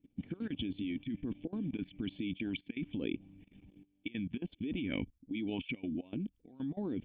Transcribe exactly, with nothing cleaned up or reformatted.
encourages you to perform this procedure safely. In this video, we will show one or more of